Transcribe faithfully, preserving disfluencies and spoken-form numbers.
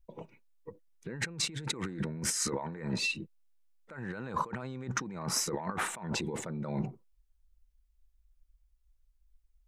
人生其实就是一种死亡练习，但是人类何尝因为注定要死亡而放弃过奋斗呢？